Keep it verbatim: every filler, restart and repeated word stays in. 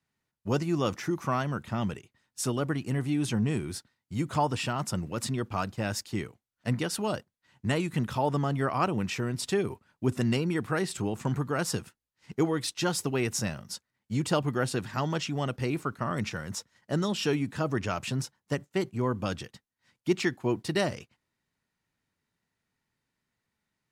Whether you love true crime or comedy, celebrity interviews or news, you call the shots on what's in your podcast queue. And guess what? Now you can call them on your auto insurance too, with the Name Your Price tool from Progressive. It works just the way it sounds. You tell Progressive how much you want to pay for car insurance, and they'll show you coverage options that fit your budget. Get your quote today.